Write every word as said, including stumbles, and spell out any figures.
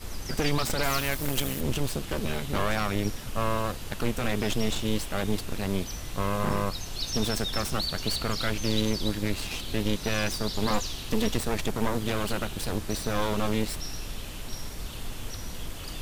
kterýma se reálně jako můžeme můžem setkat nějak? No, já vím. Uh, takový to nejběžnější stavební spoření. Uh, s tím se setkal snad taky skoro každý, už když ty dítě jsou pomalu, ty děti jsou ještě pomalu v děloze, tak už se upisují nový